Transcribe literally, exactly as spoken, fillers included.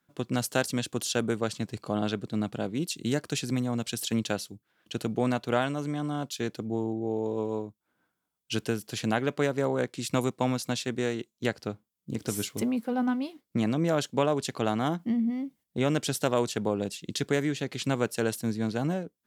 Na starcie miałeś potrzeby właśnie tych kolan, żeby to naprawić. I jak to się zmieniało na przestrzeni czasu? Czy to była naturalna zmiana, czy to było, że te, to się nagle pojawiało jakiś nowy pomysł na siebie? Jak to? Jak to wyszło? Z tymi kolanami? Nie, no miałeś, bolały cię kolana mhm. i one przestawały cię boleć. I czy pojawiły się jakieś nowe cele z tym związane?